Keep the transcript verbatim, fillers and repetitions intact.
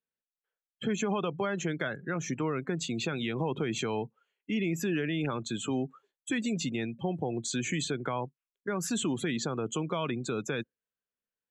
退休后的不安全感让许多人更倾向延后退休。一零四人力银行指出，最近几年通膨持续升高，让四十五岁以上的中高龄者在